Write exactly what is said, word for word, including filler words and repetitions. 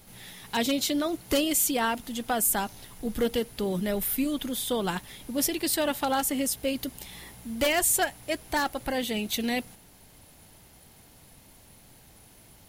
a gente não tem esse hábito de passar o protetor, né, o filtro solar. Eu gostaria que a senhora falasse a respeito dessa etapa para a gente, né?